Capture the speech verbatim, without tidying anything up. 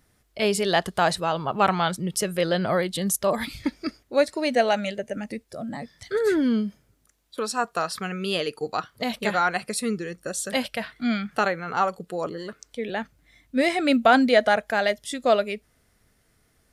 Ei sillä, että tämä olisi valma, varmaan nyt se villain origin story. Voit kuvitella, miltä tämä tyttö on näyttänyt. Mm. Sulla saattaa olla sellainen mielikuva, ehkä. Joka on ehkä syntynyt tässä ehkä. Mm. tarinan alkupuolilla. Kyllä. Myöhemmin bandia tarkkailleet psykologit